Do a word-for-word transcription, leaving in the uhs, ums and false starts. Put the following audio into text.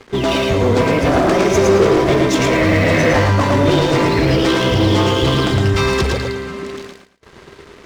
There's a place to adventure.